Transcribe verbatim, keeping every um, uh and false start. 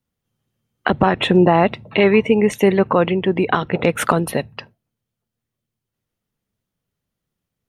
Apart from that, everything is still according to the architect's concept.